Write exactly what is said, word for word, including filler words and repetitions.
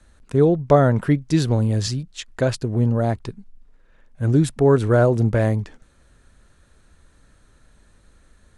The old barn creaked dismally as each gust of wind racked it, and loose boards rattled and banged.